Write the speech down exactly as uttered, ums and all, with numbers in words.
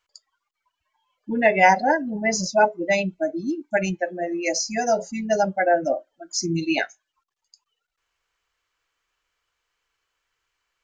Una guerra només es va poder impedir per intermediació del fill de l'emperador, Maximilià.